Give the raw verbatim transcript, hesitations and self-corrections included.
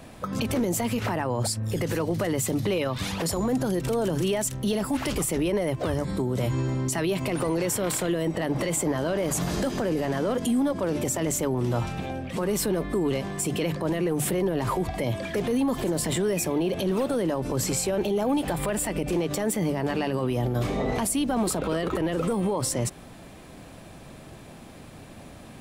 Este mensaje es para vos, que te preocupa el desempleo, los aumentos de todos los días y el ajuste que se viene después de octubre. ¿Sabías que al Congreso solo entran tres senadores? Dos por el ganador y uno por el que sale segundo. Por eso en octubre, si querés ponerle un freno al ajuste, te pedimos que nos ayudes a unir el voto de la oposición en la única fuerza que tiene chances de ganarle al gobierno. Así vamos a poder tener dos voces.